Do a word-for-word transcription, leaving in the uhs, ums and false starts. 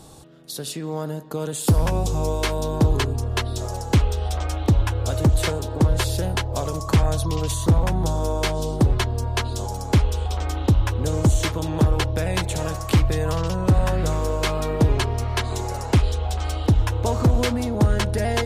So she wanna go to Soho. I just took one sip, all them cars moving slow-mo. New supermodel babe, tryna keep it on the low-low. Book her with me one day.